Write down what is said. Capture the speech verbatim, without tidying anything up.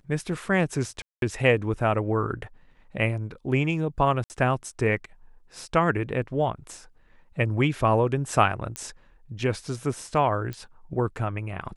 Mister Francis turned his head without a word, and, leaning upon a stout stick, started at once, and we followed in silence, just as the stars were coming out.